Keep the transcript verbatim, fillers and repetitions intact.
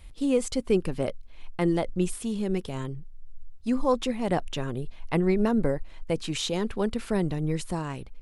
He is to think of it, and let me see him again. You hold your head up, Johnny, and remember that you shan't want a friend on your side.